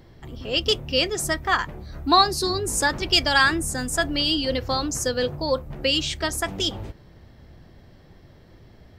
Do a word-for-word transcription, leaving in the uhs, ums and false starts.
है कि केंद्र सरकार मॉनसून सत्र के दौरान संसद में यूनिफॉर्म सिविल कोड पेश कर सकती है।